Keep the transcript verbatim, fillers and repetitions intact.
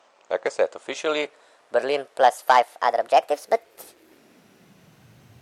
Like I said, officially Berlin plus five other objectives, but